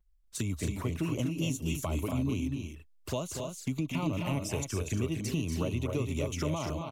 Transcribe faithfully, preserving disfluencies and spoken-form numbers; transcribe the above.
so you can quickly and easily find what you need. Plus, you can count on access to a committed team ready to go the extra mile